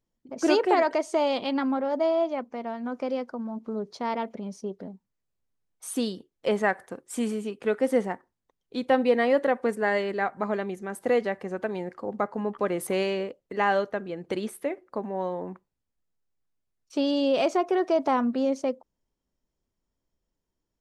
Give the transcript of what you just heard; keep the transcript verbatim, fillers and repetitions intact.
Creo Sí, que pero que se enamoró de ella, pero él no quería como luchar al principio. sí, exacto. Sí, sí, sí, creo que es esa. Y también hay otra, pues la de la, Bajo la misma estrella, que eso también co- va como por ese lado también triste, como Sí, esa creo que también se